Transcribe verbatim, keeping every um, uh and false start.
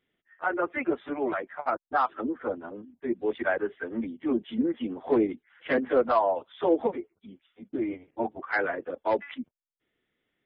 按照这个思路来看，那很可能对薄熙来的审理就仅仅会牵涉到受贿以及对某股开来的包庇。